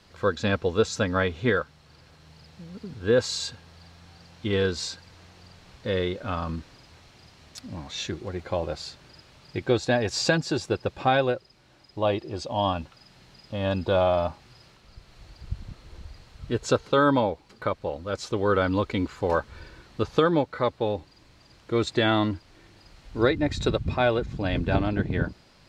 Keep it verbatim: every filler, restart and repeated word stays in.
For example, this thing right here. This is a, um, oh shoot, what do you call this? It goes down, it senses that the pilot light is on, and uh, it's a thermocouple. That's the word I'm looking for. The thermocouple goes down right next to the pilot flame down under here,